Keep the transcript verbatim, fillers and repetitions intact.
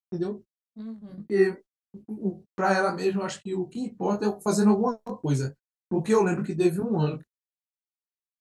entendeu? Uhum. Porque para ela mesma, acho que o que importa é eu fazendo alguma coisa. Porque eu lembro que teve um ano